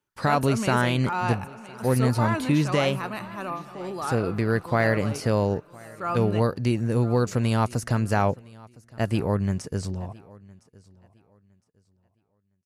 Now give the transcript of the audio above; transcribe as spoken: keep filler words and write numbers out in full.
probably sign uh, the ordinance so on Tuesday, so it would be required like, until the, wor the, the word from the office comes out that the ordinance is law.